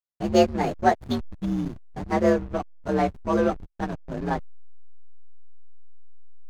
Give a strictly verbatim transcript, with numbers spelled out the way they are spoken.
and then like what seems to be another rock or like polar rock kind of a light.